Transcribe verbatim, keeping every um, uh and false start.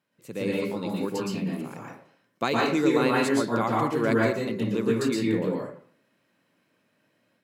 Today, only fourteen ninety-five. Bite Clear aligners are doctor-directed and delivered to your door.